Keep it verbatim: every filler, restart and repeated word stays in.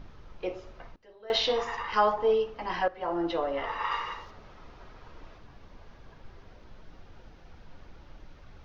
It's delicious, healthy, and I hope y'all enjoy it.